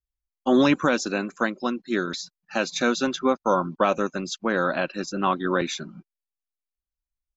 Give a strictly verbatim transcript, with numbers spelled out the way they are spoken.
Only President Franklin Pierce has chosen to affirm rather than swear at his inauguration.